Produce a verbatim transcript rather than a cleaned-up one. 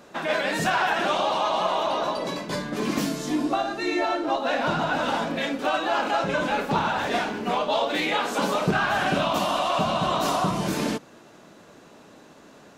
Que pensaron, si un mal día no dejaran entrar la radio en el falla, no podría soportarlo.